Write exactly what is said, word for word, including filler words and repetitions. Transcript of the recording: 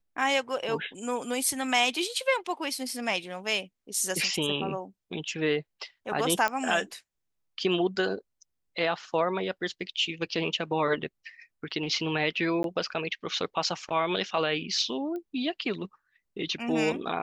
Ah, eu, go- eu Poxa, no, no ensino médio, a gente vê um pouco isso no ensino médio, não vê? Esses assuntos que você sim, falou. a gente vê. Eu A gente, gostava a, muito. que muda é a forma e a perspectiva que a gente aborda. Porque no ensino médio, basicamente, o professor passa a fórmula e fala é isso e aquilo. E, tipo, Uhum. na,